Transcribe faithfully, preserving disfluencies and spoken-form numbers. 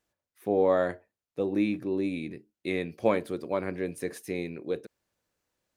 for the league lead in points with one hundred sixteen with